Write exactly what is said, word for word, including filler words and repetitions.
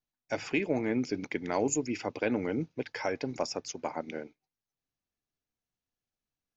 Erfrierungen sind genauso wie Verbrennungen mit kaltem Wasser zu behandeln.